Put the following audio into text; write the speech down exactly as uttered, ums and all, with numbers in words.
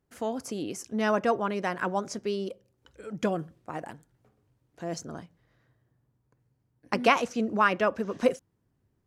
forties. No, I don't want to then. I want to be done by then, personally. I get if you, why don't people,